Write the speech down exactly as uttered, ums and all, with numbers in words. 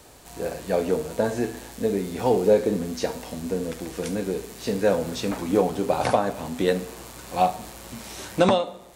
呃要用的，但是那个以后我再跟你们讲棚灯的部分，那个现在我们先不用，就把它放在旁边，好吧？那么